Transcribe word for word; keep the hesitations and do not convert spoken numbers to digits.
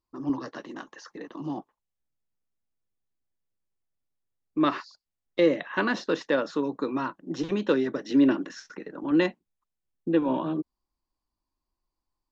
物語なんですけれども、まあ、ええ、話としてはすごく、まあ、地味といえば地味なんですけれどもね。でも、あの